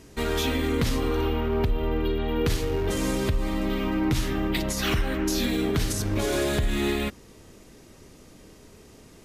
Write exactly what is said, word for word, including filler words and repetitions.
It's hard to explain.